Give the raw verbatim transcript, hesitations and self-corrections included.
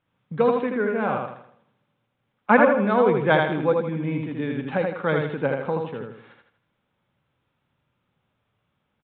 Go figure it out. I don't know exactly what you need to do to take Christ to that culture.